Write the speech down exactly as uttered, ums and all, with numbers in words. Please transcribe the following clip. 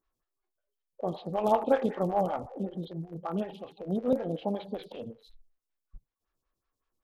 qualsevol altra que promoga el desenvolupament sostenible de les zones pesqueres.